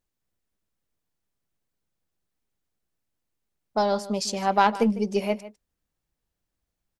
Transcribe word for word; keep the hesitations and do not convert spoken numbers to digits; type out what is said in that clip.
خلاص ماشي، هبعتلك فيديوهات